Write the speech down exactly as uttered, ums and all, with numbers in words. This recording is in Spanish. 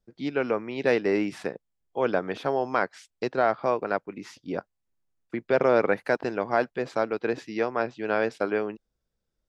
Tranquilo lo mira y le dice, hola, me llamo Max, he trabajado con la policía. Fui perro de rescate en los Alpes, hablo tres idiomas y una vez salvé a un